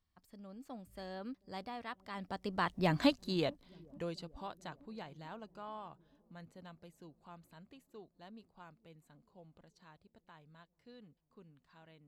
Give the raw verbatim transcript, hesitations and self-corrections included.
สนับสนุนส่งเสริมและได้รับการปฏิบัติอย่างให้เกียรติโดยเฉพาะจากผู้ใหญ่แล้วแล้วก็มันจะนำไปสู่ความสันติสุขและมีความเป็นสังคมประชาธิปไตยมากขึ้นคุณคาเรน